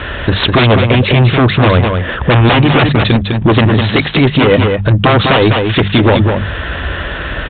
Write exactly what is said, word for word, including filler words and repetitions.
The spring of eighteen forty-nine, when Lady Blessington was in her sixtieth year and D'Orsay fifty-one.